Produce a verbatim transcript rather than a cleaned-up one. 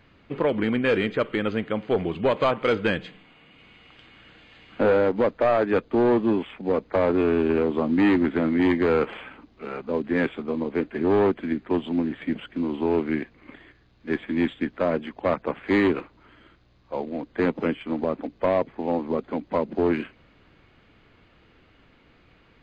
um problema inerente apenas em Campo Formoso. Boa tarde, presidente. É, boa tarde a todos, boa tarde aos amigos e amigas é, da audiência da noventa e oito, de todos os municípios que nos ouvem nesse início de tarde de quarta-feira. Há algum tempo a gente não bate um papo, vamos bater um papo hoje